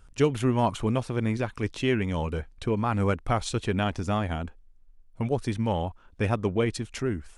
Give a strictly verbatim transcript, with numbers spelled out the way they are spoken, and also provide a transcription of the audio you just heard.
Job's remarks were not of an exactly cheering order to a man who had passed such a night as I had, and what is more, they had the weight of truth.